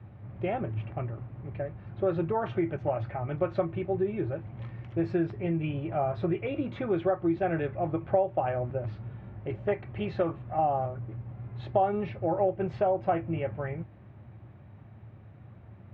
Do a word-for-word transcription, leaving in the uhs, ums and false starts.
damaged under. Okay, so as a door sweep, it's less common, but some people do use it. This is in the uh, so the eighty-two is representative of the profile of this, a thick piece of uh, sponge or open cell type neoprene.